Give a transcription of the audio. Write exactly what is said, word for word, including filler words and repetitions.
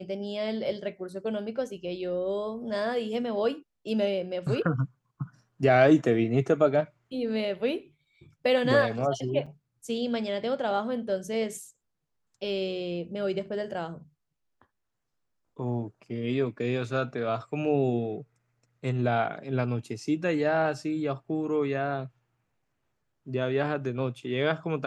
tenía el, el recurso económico, así que yo, nada, dije me voy y me, me fui. Ya, y te viniste para acá. Y me fui. Pero nada, bueno, ¿sabes así... qué? Sí, mañana tengo trabajo, entonces eh, me voy después del trabajo. Ok, ok, o sea, te vas como en la, en la nochecita ya así, ya oscuro, ya, ya viajas de noche. Llegas como